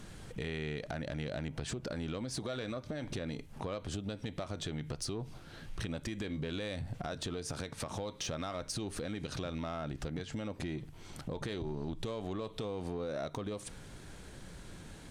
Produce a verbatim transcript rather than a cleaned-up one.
אני, אני, אני פשוט, אני לא מסוגל ליהנות מהם, כי אני כל הפשוט מת מפחד שהם ייפצעו. מבחינתי דמבלה, עד שלא ישחק לפחות שנה רצוף, אין לי בכלל מה להתרגש ממנו, כי אוקיי, הוא, הוא טוב, הוא לא טוב, הכל יופי.